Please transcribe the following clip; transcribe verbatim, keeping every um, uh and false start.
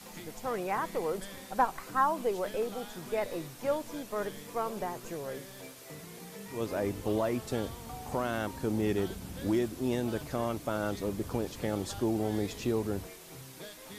attorney afterwards about how they were able to get a guilty verdict from that jury. It was a blatant crime committed within the confines of the Clinch County School on these children.